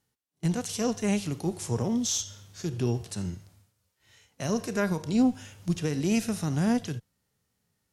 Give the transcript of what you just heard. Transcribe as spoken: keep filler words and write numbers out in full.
En dat geldt eigenlijk ook voor ons gedoopten. Elke dag opnieuw moeten wij leven vanuit het